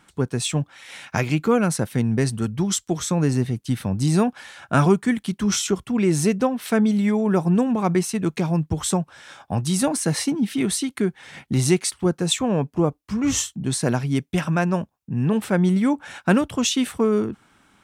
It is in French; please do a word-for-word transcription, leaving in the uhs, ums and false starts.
exploitations agricoles, hein, ça fait une baisse de douze pour cent des effectifs en dix ans. Un recul qui touche surtout les aidants familiaux. Leur nombre a baissé de quarante pour cent en dix ans. Ça signifie aussi que les exploitations emploient plus de salariés permanents non familiaux. Un autre chiffre